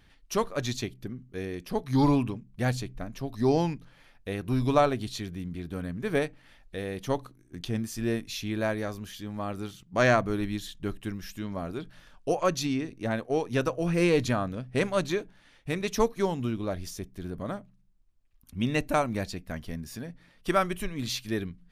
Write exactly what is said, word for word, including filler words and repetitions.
Çok acı çektim, e, çok yoruldum gerçekten. Çok yoğun e, duygularla geçirdiğim bir dönemdi ve e, çok kendisiyle şiirler yazmışlığım vardır. Bayağı böyle bir döktürmüşlüğüm vardır. O acıyı yani o ya da o heyecanı hem acı hem de çok yoğun duygular hissettirdi bana. Minnettarım gerçekten kendisine ki ben bütün ilişkilerim